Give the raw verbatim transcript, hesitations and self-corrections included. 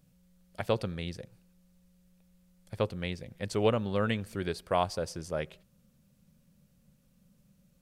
I felt amazing. I felt amazing. And so what I'm learning through this process is like,